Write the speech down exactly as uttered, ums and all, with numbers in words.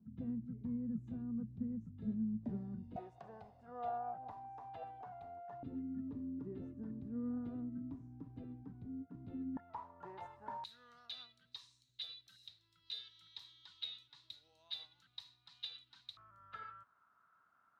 Can't you hear the sound of distant drums? Distant drums. Distant drums. Distant drums.